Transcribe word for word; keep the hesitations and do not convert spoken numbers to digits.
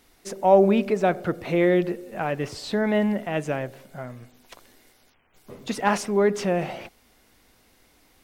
All week as I've prepared uh, this sermon, as I've um, just asked the Lord to